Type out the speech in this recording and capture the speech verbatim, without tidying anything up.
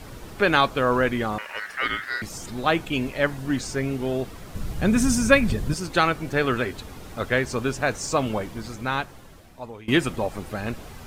been out there already on. He's liking every single, and this is his agent. This is Jonathan Taylor's agent. Okay, so this has some weight. This is not, although he is a Dolphin fan,